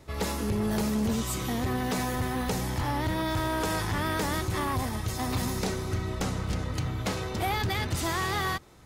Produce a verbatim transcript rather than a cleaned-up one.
lonely time.